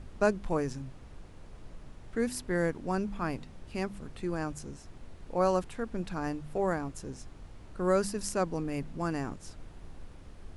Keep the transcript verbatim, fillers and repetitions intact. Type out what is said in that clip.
Bug poison. Proof spirit, one pint. Camphor, two ounces. Oil of turpentine, four ounces. Corrosive sublimate, one ounce.